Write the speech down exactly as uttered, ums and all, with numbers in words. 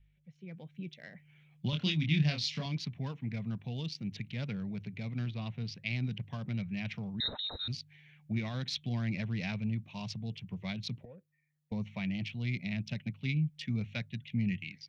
foreseeable future. Luckily, we do have strong support from Governor Polis, and together with the Governor's Office and the Department of Natural Resources, we are exploring every avenue possible to provide support, both financially and technically, to affected communities.